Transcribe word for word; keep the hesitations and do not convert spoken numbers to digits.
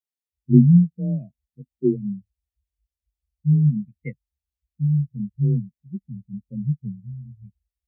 หรือไม่ก็ทบทวนเพิ่มบัดเจ็ตจ้างคนเพิ่มที่สำคัญคนให้คนได้นะครับ